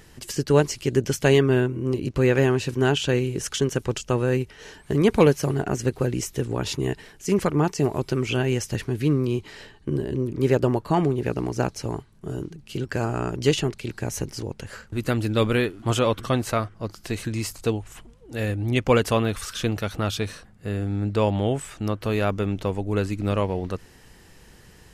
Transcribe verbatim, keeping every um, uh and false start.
W sytuacji, kiedy dostajemy i pojawiają się w naszej skrzynce pocztowej niepolecone, a zwykłe listy właśnie z informacją o tym, że jesteśmy winni nie wiadomo komu, nie wiadomo za co, kilkadziesiąt, kilkaset złotych. Witam, dzień dobry. Może od końca, od tych listów niepoleconych w skrzynkach naszych domów, no to ja bym to w ogóle zignorował.